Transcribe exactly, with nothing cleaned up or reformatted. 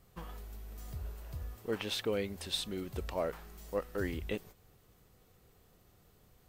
We're just going to smooth the part, or, or eat it.